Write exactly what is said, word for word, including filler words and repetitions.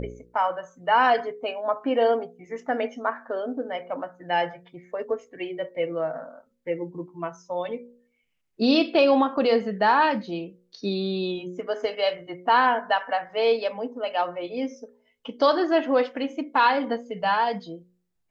principal da cidade tem uma pirâmide, justamente marcando, né, que é uma cidade que foi construída pela, pelo grupo maçônico. E tem uma curiosidade que, se você vier visitar, dá para ver, e é muito legal ver isso, que todas as ruas principais da cidade